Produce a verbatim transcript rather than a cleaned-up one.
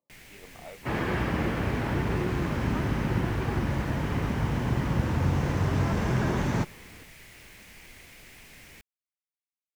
ihrem Album.